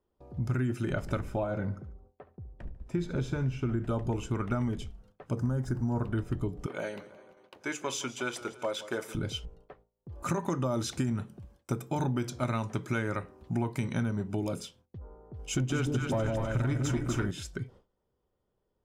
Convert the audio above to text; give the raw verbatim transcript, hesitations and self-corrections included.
briefly after firing. This essentially doubles your damage, but makes it more difficult to aim. This was suggested by Skeffles. Crocodile skin that orbits around the player, blocking enemy bullets. Suggested by Ritsu Christi.